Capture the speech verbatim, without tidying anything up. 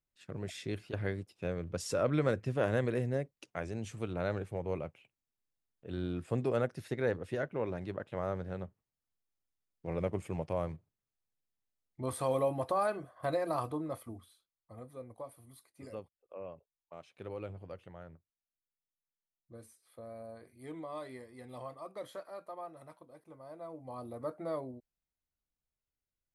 شرم الشيخ في حاجات تتعمل، بس قبل ما نتفق هنعمل ايه هناك عايزين نشوف اللي هنعمل ايه في موضوع الاكل. الفندق هناك تفتكر هيبقى فيه اكل ولا هنجيب اكل معانا من هنا ولا ناكل في المطاعم؟ بص، هو لو مطاعم هنقلع هدومنا فلوس، هنفضل نقع في فلوس كتير قوي. بالظبط اه. عشان كده بقول لك ناخد اكل معانا. بس ف يا اما اه ي- يعني لو هنأجر شقة طبعا هناخد اكل معانا ومعلباتنا